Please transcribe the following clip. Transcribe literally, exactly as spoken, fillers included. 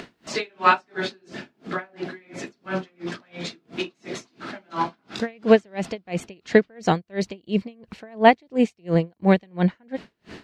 State of Alaska versus Bradley Griggs. It's one J twenty-two eight sixty criminal. Griggs was arrested by state troopers on Thursday evening for allegedly stealing more than one hundred